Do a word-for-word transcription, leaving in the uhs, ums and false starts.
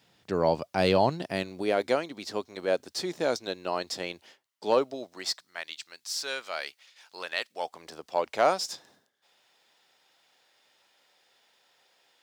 of Aon, and we are going to be talking about the two thousand nineteen Global Risk Management Survey. Lynette, welcome to the podcast.